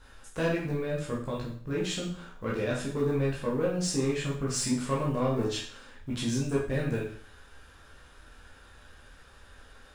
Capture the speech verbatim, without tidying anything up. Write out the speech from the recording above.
static demand for contemplation, or the ethical demand for renunciation, proceed from a knowledge which is independent